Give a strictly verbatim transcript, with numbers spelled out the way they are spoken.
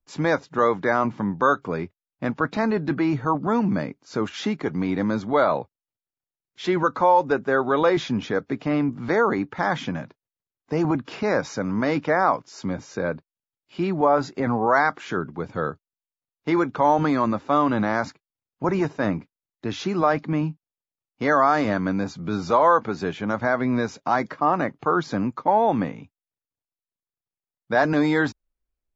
Smith drove down from Berkeley and pretended to be her roommate so she could meet him as well. She recalled that their relationship became very passionate. They would kiss and make out, Smith said. He was enraptured with her. He would call me on the phone and ask, "What do you think? Does she like me?" Here I am in this bizarre position of having this iconic person call me. That New Year's